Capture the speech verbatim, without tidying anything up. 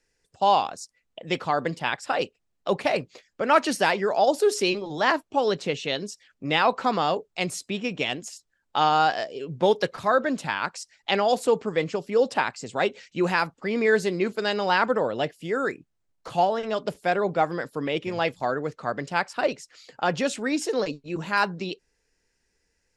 pause the carbon tax hike. Okay, but not just that, you're also seeing left politicians now come out and speak against uh, both the carbon tax and also provincial fuel taxes, right? You have premiers in Newfoundland and Labrador like Fury calling out the federal government for making life harder with carbon tax hikes. Uh, just recently, you had the